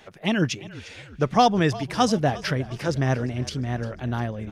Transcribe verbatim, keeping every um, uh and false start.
of energy. The problem is, because of that trait, because matter and antimatter annihilate